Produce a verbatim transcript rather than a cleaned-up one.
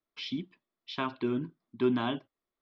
Chip, Charlton, Donald.